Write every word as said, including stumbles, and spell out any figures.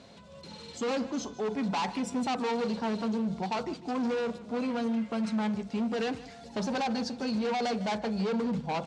सो so, कुछ OP back के skins आप लोगों को दिखा देता हूँ जो बहुत ही कूल है और पूरी वन पंच मैन की थीम पर है। सबसे पहले आप देख सकते हो ये वाला एक बैकपैक, ये मुझे बहुत